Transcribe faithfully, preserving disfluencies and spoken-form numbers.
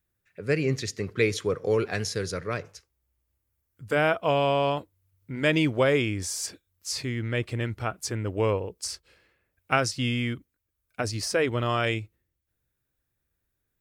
A very interesting place where all answers are right. There are many ways to make an impact in the world. As you, as you say, when I